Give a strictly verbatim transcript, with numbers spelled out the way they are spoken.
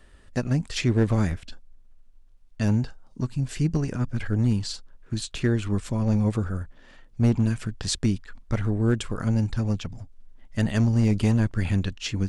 At length she revived, and, looking feebly up at her niece, whose tears were falling over her, made an effort to speak, but her words were unintelligible, and Emily again apprehended she was